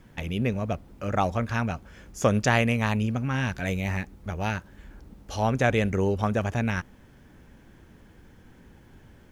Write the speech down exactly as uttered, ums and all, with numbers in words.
ไอ้นิดนึงว่าแบบเราค่อนข้างแบบสนใจในงานนี้มากๆอะไรเงี้ยฮะแบบว่าพร้อมจะเรียนรู้พร้อมจะพัฒนา